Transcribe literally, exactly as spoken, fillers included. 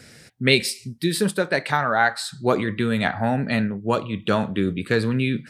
makes do some stuff that counteracts what you're doing at home and what you don't do. Because when you